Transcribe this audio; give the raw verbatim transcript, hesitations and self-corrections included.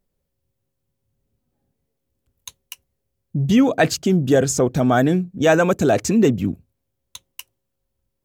Biyu a cikin biyar sau tamanin ya zama talatin da biyu.